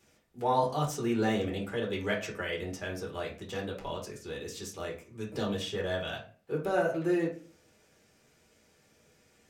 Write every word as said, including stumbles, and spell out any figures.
while utterly lame and incredibly retrograde in terms of like the gender politics of it, it's just like the dumbest shit ever. But the